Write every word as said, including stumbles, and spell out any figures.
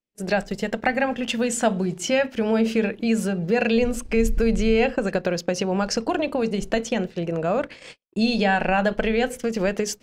Здравствуйте, это программа «Ключевые события», прямой эфир из берлинской студии «Эхо», за которую спасибо Максу Курникову. Здесь Татьяна Фельгенгауэр, и я рада приветствовать в этой